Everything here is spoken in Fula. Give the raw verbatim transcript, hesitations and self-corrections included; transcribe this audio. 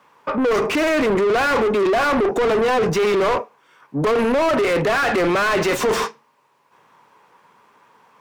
no keeri njulaagu ɗi laamu colonial jeyno gonnoode e daaɗe maaje fof